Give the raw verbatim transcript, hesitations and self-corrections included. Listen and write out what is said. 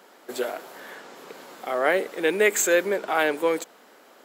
Good job. All right, in the next segment, I am going to